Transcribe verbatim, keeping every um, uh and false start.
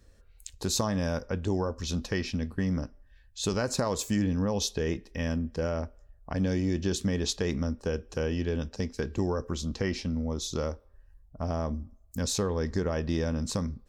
to sign a, a dual representation agreement. So that's how it's viewed in real estate. And uh, I know you had just made a statement that uh, you didn't think that dual representation was uh, um, necessarily a good idea. And in some